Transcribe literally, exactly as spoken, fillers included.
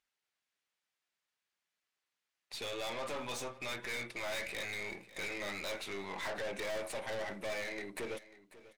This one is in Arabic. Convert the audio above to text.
ان شاء الله. عامة انبسطت ان انا اتكلمت معاك يعني، واتكلمنا عن الاكل وحاجة، دي اكتر حاجة بحبها يعني وكده.